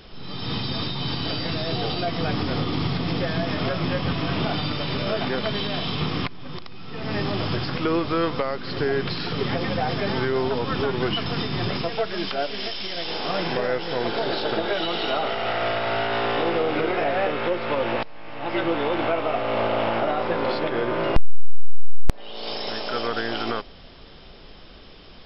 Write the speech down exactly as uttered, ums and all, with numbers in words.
Exclusive backstage view of Urvashi Fire sound system. Scary.